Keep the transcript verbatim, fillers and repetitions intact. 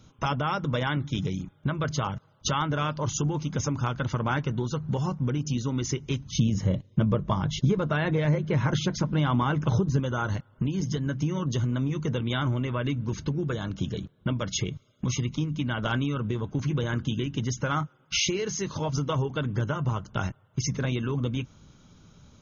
तादाद बयान की गई। नंबर चार, चांद रात और सुबह की कसम खाकर फरमाया कि दोज़ख बहुत बड़ी चीजों में से एक चीज है। नंबर पांच, ये बताया गया है कि हर शख्स अपने अमाल का खुद जिम्मेदार है। नीज जन्नतियों और जहन्नमियों के दरमियान होने वाली गुफ्तगू बयान की गई। नंबर छह, मुशरिकीन की नादानी और बेवकूफी बयान की गई कि जिस तरह शेर से खौफजदा होकर गधा भागता है, इसी तरह ये लोग नबी